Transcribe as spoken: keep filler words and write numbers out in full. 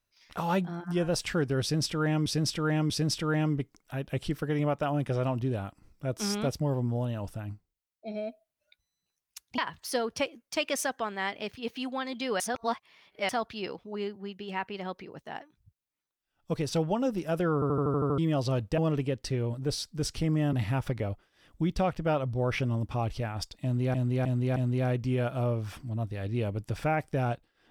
Oh, I uh, yeah, that's true. There's Instagrams, Instagrams, Instagram. I, I keep forgetting about that one because I don't do that. That's mm-hmm. that's more of a millennial thing. Mm-hmm. Yeah, so take take us up on that if if you want to do it. So let's help you. We we'd be happy to help you with that. Okay, so one of the other emails I wanted to get to, this this came in a half ago. We talked about abortion on the podcast and the and the and the and the idea of well, not the idea, but the fact that